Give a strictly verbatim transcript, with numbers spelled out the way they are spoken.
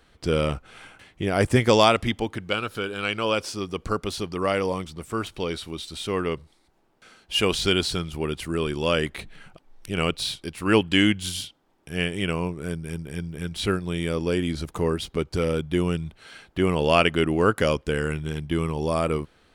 Uh, you know, I think a lot of people could benefit, and I know that's the, the purpose of the ride-alongs in the first place, was to sort of show citizens what it's really like. You know, it's it's real dudes, and you know, and and and, and certainly uh, ladies, of course, but uh, doing doing a lot of good work out there, and, and doing a lot of